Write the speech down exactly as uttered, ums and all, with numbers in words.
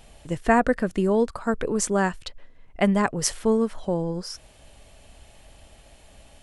The fabric of the old carpet was left, and that was full of holes.